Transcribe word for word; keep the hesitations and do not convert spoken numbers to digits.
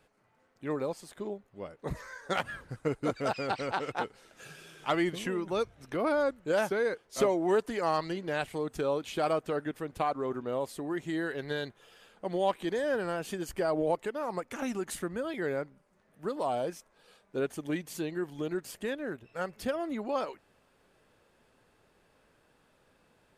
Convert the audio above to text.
You know what else is cool? What? I mean, shoot, let go ahead. Yeah. Say it. So um, we're at the Omni Nashville Hotel. Shout out to our good friend Todd Rodermel. So we're here, and then I'm walking in, and I see this guy walking out. I'm like, God, he looks familiar. And I realized that it's the lead singer of Lynyrd Skynyrd. I'm telling you what.